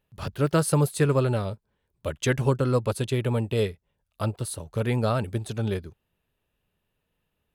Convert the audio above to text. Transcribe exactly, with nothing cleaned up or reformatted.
భద్రతా సమస్యల వలన బడ్జెట్ హోటల్లో బస చేయటమంటే అంత సౌకర్యంగా అనిపించడం లేదు.